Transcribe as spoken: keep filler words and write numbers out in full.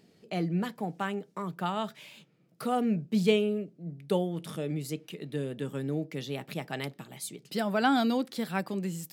Elle m'accompagne encore, comme bien d'autres musiques de, de Renaud que j'ai appris à connaître par la suite. Puis en voilà un autre qui raconte des histoires